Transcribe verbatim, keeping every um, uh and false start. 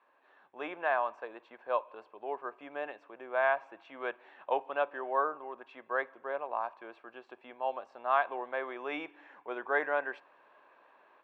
leave now and say that you've helped us. But Lord, for a few minutes, we do ask that you would open up your word, Lord, that you break the bread of life to us for just a few moments tonight. Lord, may we leave with a greater understanding